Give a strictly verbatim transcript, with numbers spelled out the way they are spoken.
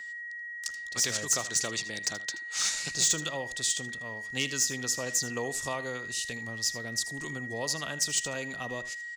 Und der Flughafen ist, glaube ich, mehr intakt. Das stimmt auch, das stimmt auch. Nee, deswegen, das war jetzt eine Low-Frage. Ich denke mal, das war ganz gut, um in Warzone einzusteigen, aber